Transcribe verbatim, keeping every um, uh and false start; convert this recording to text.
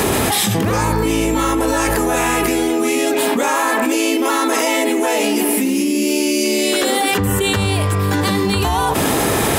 Rock me, mama, like a wagon wheel. Rock me, mama, any way you feel.